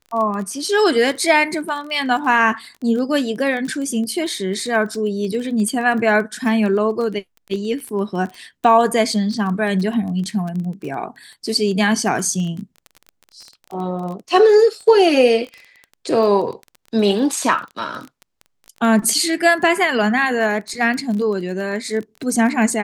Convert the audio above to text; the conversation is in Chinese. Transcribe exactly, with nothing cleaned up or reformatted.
哦，其实我觉得治安这方面的话，你如果一个人出行，确实是要注意，就是你千万不要穿有 logo 的衣服和包在身上，不然你就很容易成为目标，就是一定要小心。哦，他们会就明抢吗？啊、其实跟巴塞罗那的治安程度，我觉得是不相上下